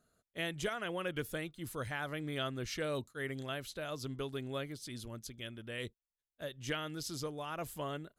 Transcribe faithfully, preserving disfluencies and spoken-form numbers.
And, John, I wanted to thank you for having me on the show, Creating Lifestyles and Building Legacies, once again today. Uh, John, this is a lot of fun.